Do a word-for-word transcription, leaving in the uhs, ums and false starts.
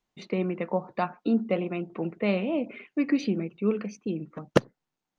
süsteemide kohta intellivent punkt ee või küsi meilt julgesti infot.